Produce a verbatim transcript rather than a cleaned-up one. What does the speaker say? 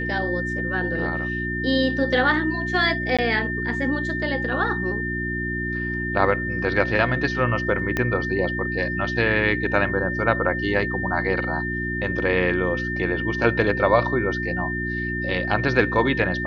o observándolo. Claro. ¿Y tú trabajas mucho, eh, haces mucho teletrabajo? La ver- desgraciadamente solo nos permiten dos días, porque no sé qué tal en Venezuela, pero aquí hay como una guerra entre los que les gusta el teletrabajo y los que no. Eh, antes del COVID en España